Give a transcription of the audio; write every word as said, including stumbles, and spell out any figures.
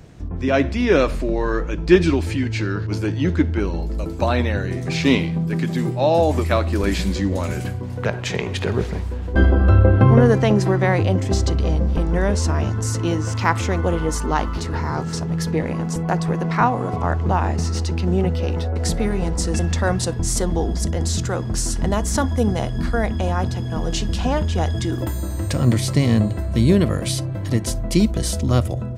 The idea for a digital future was that you could build a binary machine that could do all the calculations you wanted. That changed everything. One of the things we're very interested in in neuroscience is capturing what it is like to have some experience. That's where the power of art lies, is to communicate experiences in terms of symbols and strokes. And that's something that current A I technology can't yet do. To understand the universe at its deepest level,